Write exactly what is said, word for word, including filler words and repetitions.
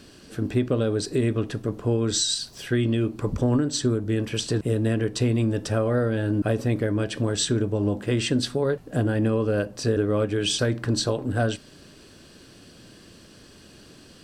From people, I was able to propose three new proponents who would be interested in entertaining the tower and I think are much more suitable locations for it. And I know that uh, the Rogers site consultant has